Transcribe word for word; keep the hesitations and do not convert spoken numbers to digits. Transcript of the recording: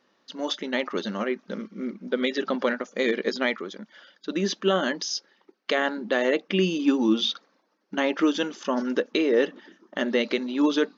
It's mostly nitrogen, or the, the major component of air is nitrogen. So these plants can directly use nitrogen from the air, and they can use it